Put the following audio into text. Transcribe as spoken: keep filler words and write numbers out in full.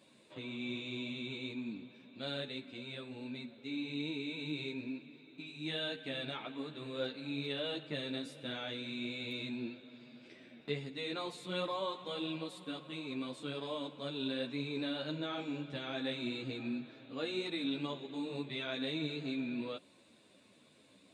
مالك يوم الدين إياك نعبد وإياك نستعين اهدنا الصراط المستقيم صراط الذين أنعمت عليهم غير المغضوب عليهم و